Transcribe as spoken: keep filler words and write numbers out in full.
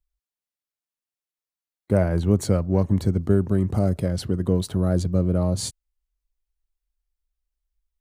Guys, what's up? Welcome to the Bird Brain Podcast, where the goal is to rise above it all.